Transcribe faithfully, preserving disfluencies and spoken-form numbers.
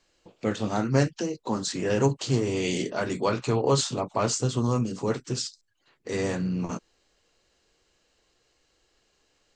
Personalmente considero que, al igual que vos, la pasta es uno de mis fuertes. En